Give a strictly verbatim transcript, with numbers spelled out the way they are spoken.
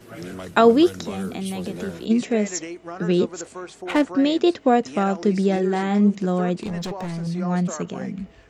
A weekend and negative interest rates have made it worthwhile to be a landlord in Japan once again.